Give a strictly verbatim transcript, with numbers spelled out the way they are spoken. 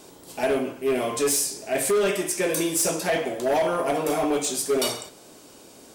I don't, you know, just, I feel like it's going to need some type of water. I don't know how much is going to